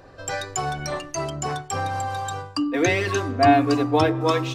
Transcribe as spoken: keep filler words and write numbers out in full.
There is a man with a white, white